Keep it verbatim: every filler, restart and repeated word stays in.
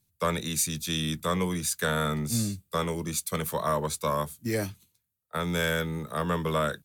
done the E C G, done all these scans, mm. done all these twenty-four hour stuff. Yeah. And then I remember like